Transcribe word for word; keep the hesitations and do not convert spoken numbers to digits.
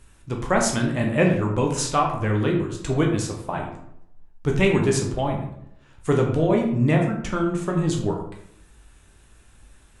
The pressman and editor both stopped their labors to witness a fight, but they were disappointed, for the boy never turned from his work.